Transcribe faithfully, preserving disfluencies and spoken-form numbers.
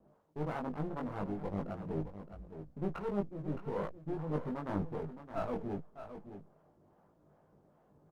oder einem anderen Radiobehörd anrufen. Wie kommen Sie sich vor? siebenhundertneunundneunzig.